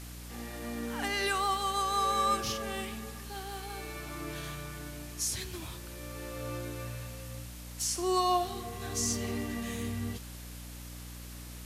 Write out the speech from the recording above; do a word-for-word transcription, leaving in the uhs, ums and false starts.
Алешенька, сынок, словно сын.